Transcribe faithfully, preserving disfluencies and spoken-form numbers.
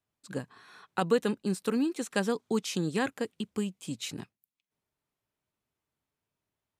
об этом инструменте сказал очень ярко и поэтично.